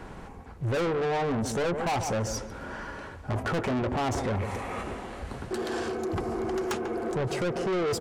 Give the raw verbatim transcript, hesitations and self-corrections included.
very long and slow process of cooking the pasta. The trick here is